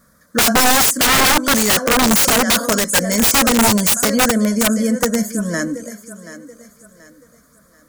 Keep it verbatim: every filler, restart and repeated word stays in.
Lo administraba la autoridad provincial bajo dependencia del Ministerio de Medio Ambiente de Finlandia.